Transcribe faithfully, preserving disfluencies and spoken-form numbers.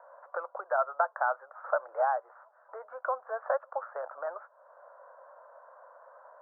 pelo cuidado da casa e dos familiares dedicam dezessete por cento menos